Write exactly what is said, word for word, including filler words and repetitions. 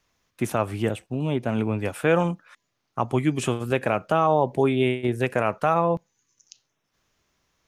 τι θα βγει, ας πούμε, ήταν λίγο ενδιαφέρον. Από Ubisoft δεν κρατάω, από ι έι δεν κρατάω.